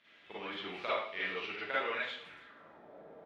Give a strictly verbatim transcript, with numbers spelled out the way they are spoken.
como dice Gustavo, en los ocho escalones,